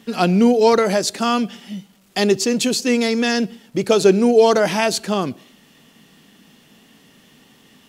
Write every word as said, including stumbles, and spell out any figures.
A new order has come. And it's interesting, amen, because a new order has come.